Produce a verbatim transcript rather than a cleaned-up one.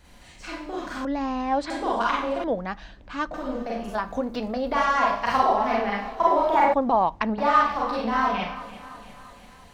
ฉันบอกเขาแล้วฉันบอกว่าอันนี้หมูนะถ้าคุณเป็นอิสลามคุณกินไม่ได้แต่เขาบอกว่าไงนะเขาบอกว่าแกเป็นคนบอกอนุญาตเขากินได้ไง